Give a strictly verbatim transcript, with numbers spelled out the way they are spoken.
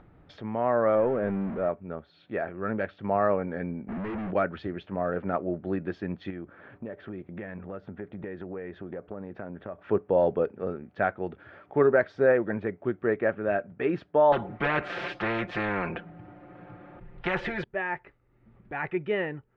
tomorrow, and uh, no, yeah, running backs tomorrow, and, and maybe wide receivers tomorrow. If not, we'll bleed this into next week. Again, less than fifty days away, so we got plenty of time to talk football. But uh, tackled quarterbacks today. We're going to take a quick break after that. Baseball bets. Stay tuned. Guess who's back? Back again.